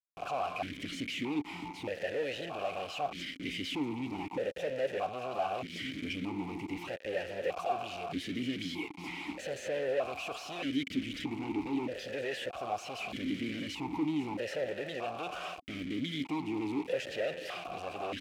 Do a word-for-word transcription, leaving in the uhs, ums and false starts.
à caractère sexuel qui est à l'origine de l'agression. Les faits survenus dans la fenêtre de la maison d'arrêt, le jeune homme aurait été frappé avant d'être obligé de se déshabiller. Ça, c'est avec sursis l'édicte du tribunal de Bayonne qui devait se prononcer sur des dégradations commises en décembre deux mille vingt-deux. Les militants du réseau H T M, vous avez